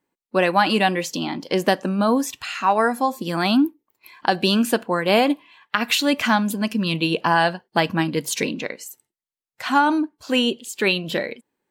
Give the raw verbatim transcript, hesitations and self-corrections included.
what I want you to understand is that the most powerful feeling of being supported actually comes in the community of like-minded strangers. Complete strangers.